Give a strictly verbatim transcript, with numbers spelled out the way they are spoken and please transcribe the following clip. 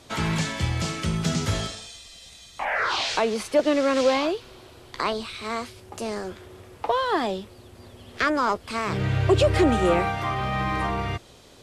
Are you still going to run away? I have to. Why? I'm all packed. Would you come here?